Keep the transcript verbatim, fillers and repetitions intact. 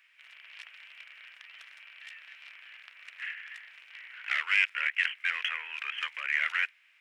I read, I guess Bill told somebody, I read